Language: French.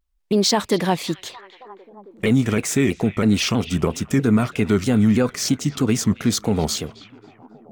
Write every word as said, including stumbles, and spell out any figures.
Une charte graphique. N Y C et compagnie change d'identité de marque et devient New York City Tourism plus Convention.